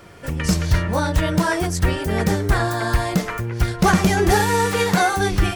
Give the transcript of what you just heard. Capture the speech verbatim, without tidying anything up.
Wondering why it's greener than mine. Why you're looking over here.